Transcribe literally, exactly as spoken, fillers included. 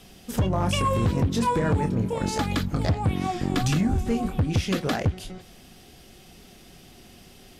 philosophy, and just bear with me for a second, okay? Do you think we should, like,